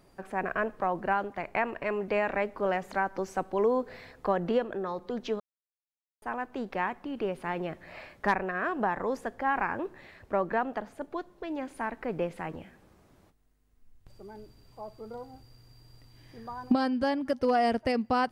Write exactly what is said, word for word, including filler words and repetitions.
pelaksanaan program T M M D Reguler seratus sepuluh Kodim nol tujuh Salatiga di desanya, karena baru sekarang program tersebut menyasar ke desanya. Mantan Ketua R T empat